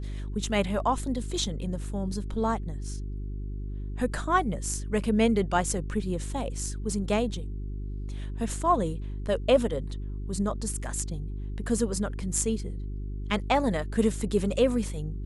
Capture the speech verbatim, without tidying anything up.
which made her often deficient in the forms of politeness. Her kindness, recommended by so pretty a face, was engaging. Her folly, though evident, was not disgusting, because it was not conceited, and Elinor could have forgiven everything